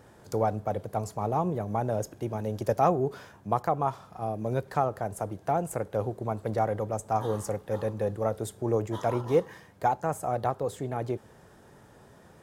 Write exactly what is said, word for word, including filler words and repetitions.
Tuan pada petang semalam yang mana seperti mana yang kita tahu mahkamah uh, mengekalkan sabitan serta hukuman penjara dua belas tahun serta denda dua ratus sepuluh juta ringgit ke atas uh, Datuk Seri Najib